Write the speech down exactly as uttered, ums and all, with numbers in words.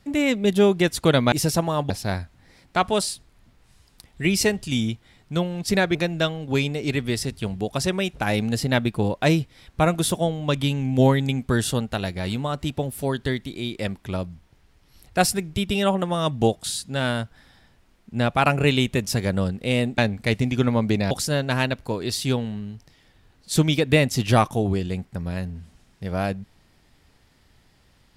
Hindi, medyo gets ko naman. Isa sa mga basa. Tapos, recently, nung sinabi gandang way na i-revisit yung book, kasi may time na sinabi ko, ay, parang gusto kong maging morning person talaga. Yung mga tipong four thirty a.m. club. Tapos nagtitingin ako ng mga books na na parang related sa ganun. And kahit hindi ko naman binasa, books na nahanap ko is yung sumikat din si Jocko Willink naman. Diba?